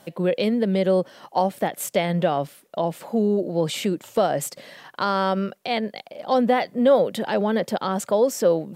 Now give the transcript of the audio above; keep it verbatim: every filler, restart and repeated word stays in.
Like we're in the middle of that standoff of who will shoot first. Um, and on that note, I wanted to ask also,